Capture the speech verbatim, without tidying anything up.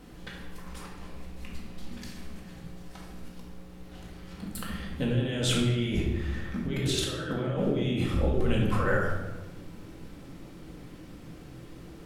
And then as we, we get started, well, we open in prayer.